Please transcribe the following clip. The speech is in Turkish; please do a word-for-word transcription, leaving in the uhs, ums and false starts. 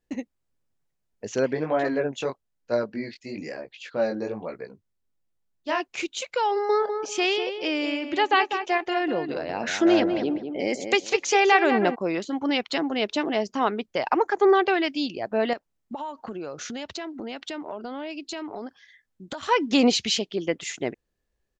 Mesela benim hayallerim çok daha büyük değil ya. Küçük hayallerim var benim. Ya küçük olma şey e, biraz erkeklerde öyle oluyor ya. Şunu Aynen. yapayım. E, spesifik şeyler önüne koyuyorsun. Bunu yapacağım, bunu yapacağım, bunu yapacağım. Tamam bitti. Ama kadınlarda öyle değil ya. Böyle bağ kuruyor. Şunu yapacağım, bunu yapacağım. Oradan oraya gideceğim. Onu daha geniş bir şekilde düşünebilir.